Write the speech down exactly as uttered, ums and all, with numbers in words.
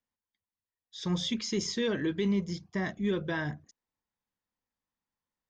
Son successeur, le bénédictin Urbain